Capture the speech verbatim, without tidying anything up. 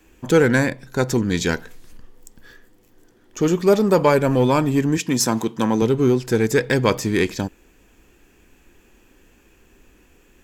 törene katılmayacak. Çocukların da bayramı olan yirmi üç Nisan kutlamaları bu yıl T R T EBA T V ekranı